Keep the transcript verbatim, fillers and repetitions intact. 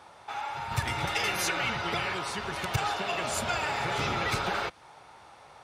Insane back. Superstar is focused. Smash.